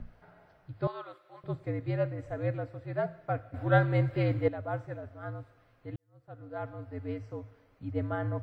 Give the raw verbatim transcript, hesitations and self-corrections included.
y todos los puntos que debiera de saber la sociedad, particularmente el de lavarse las manos, el no saludarnos de beso y de mano.